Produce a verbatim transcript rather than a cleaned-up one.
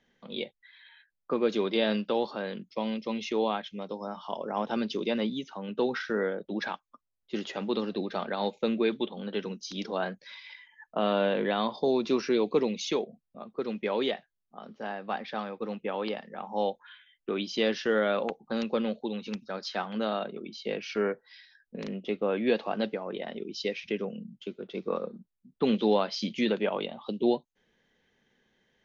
行业，各个酒店都很装装修啊，什么都很好，然后他们酒店的一层都是赌场，就是全部都是赌场，然后分归不同的这种集团，呃，然后就是有各种秀啊，各种表演啊，在晚上有各种表演，然后有一些是跟观众互动性比较强的，有一些是嗯这个乐团的表演，有一些是这种这个这个动作喜剧的表演，很多。